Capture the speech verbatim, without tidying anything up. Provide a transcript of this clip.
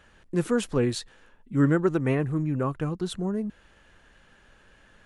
In the first place, you remember the man whom you knocked out this morning?